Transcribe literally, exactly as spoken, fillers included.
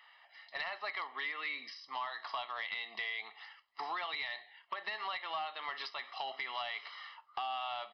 And it has like a really smart, clever ending. Brilliant. But then like a lot of them are just like pulpy, like, uh,